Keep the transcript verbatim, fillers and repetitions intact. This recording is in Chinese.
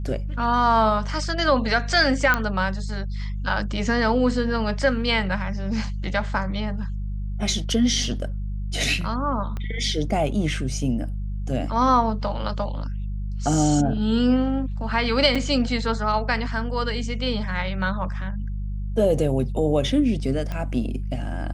对。哦，它是那种比较正向的吗？就是呃，底层人物是那种正面的，还是比较反面的？它是真实的，就是哦真实带艺术性的。对。哦，我懂了懂了。呃，行，我还有点兴趣。说实话，我感觉韩国的一些电影还蛮好看的。对对，我我我甚至觉得它比呃